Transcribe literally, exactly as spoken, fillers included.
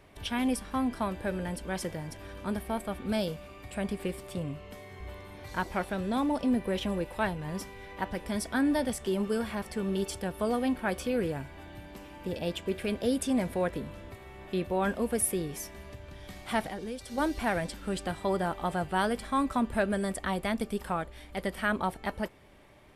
Chinese Hong Kong permanent resident on the fourth of May twenty fifteen. Apart from normal immigration requirements, applicants under the scheme will have to meet the following criteria: the age between eighteen and forty, be born overseas, have at least one parent who is the holder of a valid Hong Kong permanent identity card at the time of application.